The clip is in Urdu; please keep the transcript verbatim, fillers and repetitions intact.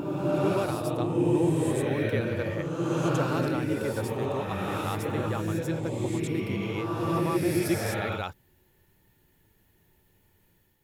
پوربا راستہ نو ٹو زون کے اندر ہے جو جہاز رانی کے دستے کو اپنے راستے یا منزل تک پہنچنے کے لیے ہوا میں زگ زیگ راستہ